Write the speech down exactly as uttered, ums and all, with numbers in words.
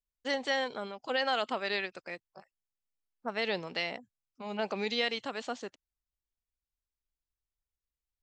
全然、あの、これなら食べれるとか言ったら食べるので、もうなんか無理やり食べさせて、